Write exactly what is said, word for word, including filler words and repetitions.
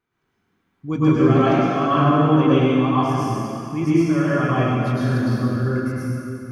Would the right honorable lady opposite please clarify the terms of her